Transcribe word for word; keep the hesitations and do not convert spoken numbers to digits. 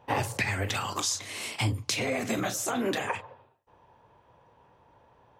have Paradox and tear them asunder.